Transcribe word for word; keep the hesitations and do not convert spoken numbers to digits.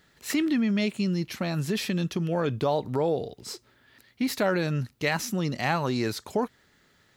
seemed to be making the transition into more adult roles. He starred in Gasoline Alley as Corky,